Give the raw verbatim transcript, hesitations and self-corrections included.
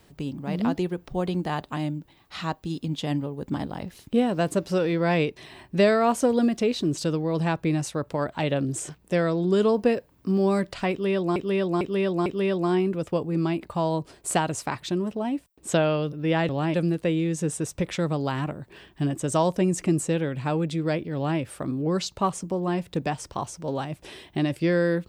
being, right? Mm-hmm. Are they reporting that I am happy in general with my life? Yeah, that's absolutely right. There are also limitations to the World Happiness Report items. They're a little bit more tightly aligned, lightly aligned with what we might call satisfaction with life. So the item that they use is this picture of a ladder, and it says, all things considered, how would you rate your life from worst possible life to best possible life? And if you're